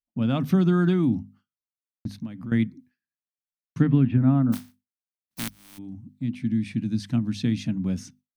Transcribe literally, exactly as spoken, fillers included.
without further ado, it's my great privilege and honor to introduce you to this conversation with